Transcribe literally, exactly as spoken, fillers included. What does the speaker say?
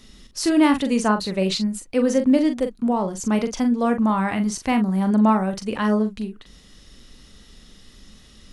Soon after these observations, it was admitted that Wallace might attend Lord Mar and his family on the morrow to the Isle of Bute.